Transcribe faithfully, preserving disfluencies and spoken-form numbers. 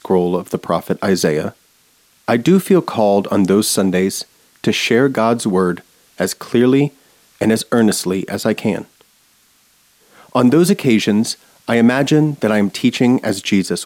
scroll of the prophet Isaiah, I do feel called on those Sundays to share God's Word as clearly and as earnestly as I can. On those occasions, I imagine that I am teaching as Jesus